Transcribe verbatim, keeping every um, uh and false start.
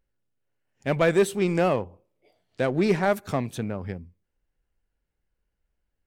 And by this we know that we have come to know him.